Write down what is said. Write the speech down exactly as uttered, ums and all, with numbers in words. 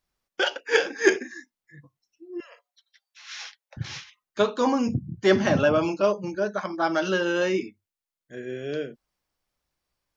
ก็ก็มึงเตรียมแผนอะไรไว้มึงก็มึงก็ทำตามนั้นเลยเออ